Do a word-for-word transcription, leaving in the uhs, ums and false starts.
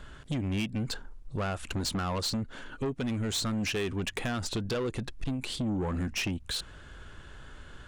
"You needn't," laughed Miss Malison, opening her sunshade, which cast a delicate pink hue on her cheeks.